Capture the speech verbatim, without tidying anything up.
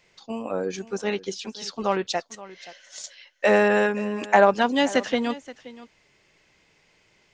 Euh, je poserai les questions qui seront dans le chat. Euh, alors, bienvenue à cette réunion